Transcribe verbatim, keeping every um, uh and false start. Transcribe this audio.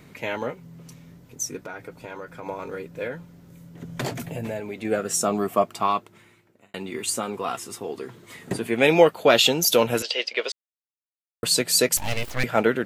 camera. You can see the backup camera come on right there. And then we do have a sunroof up top and your sunglasses holder. So if you have any more questions, don't hesitate to give us four six six, nine eight three hundred or